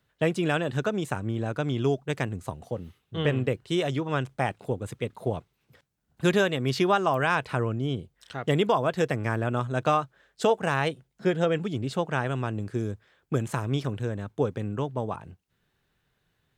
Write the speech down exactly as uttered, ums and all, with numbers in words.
แล้วจริงๆแล้วเนี่ยเธอก็มีสามีแล้วก็มีลูกด้วยกันถึงสองคนเป็นเด็กที่อายุประมาณแปดขวบกับสิบเอ็ดขวบคือเธอเนี่ยมีชื่อว่าลอร่าทาโรนีอย่างที่บอกว่าเธอแต่งงานแล้วเนาะแล้วก็โชคร้ายคือเธอเป็นผู้หญิงที่โชคร้ายประมาณนึงคือเหมือนสามีของเธอเนี่ยป่วยเป็นโรคเบาหวาน